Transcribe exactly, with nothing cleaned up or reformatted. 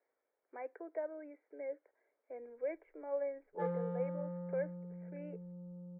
Michael W. Smith and Rich Mullins were the label's first three